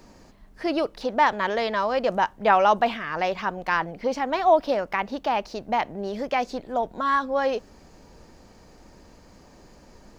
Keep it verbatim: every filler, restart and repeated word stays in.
คือหยุดคิดแบบนั้นเลยนะเว้ยเดี๋ยวแบบเดี๋ยวเราไปหาอะไรทำกันคือฉันไม่โอเคกับการที่แกคิดแบบนี้คือแกคิดลบมากเว้ย